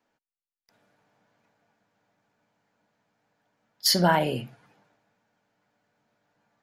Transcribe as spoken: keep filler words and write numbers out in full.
zwei